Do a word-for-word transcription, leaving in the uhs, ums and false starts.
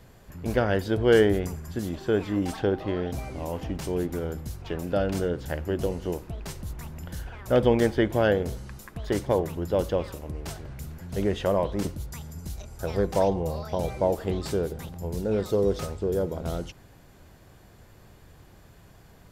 应该还是会自己设计车贴，然后去做一个简单的彩绘动作。那中间这一块，这一块我不知道叫什么名字，那个小老弟很会包膜，帮我包黑色的。我们那个时候想说要把它